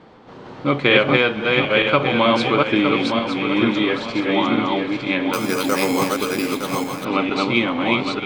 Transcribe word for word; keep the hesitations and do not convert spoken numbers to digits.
Okay, I've had a couple months with the Fuji X T one and I've had several months with the Olympus E M one.